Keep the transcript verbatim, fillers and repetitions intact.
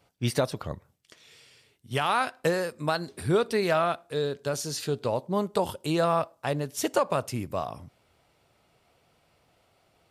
wie es dazu kam. Ja, äh, man hörte ja, äh, dass es für Dortmund doch eher eine Zitterpartie war.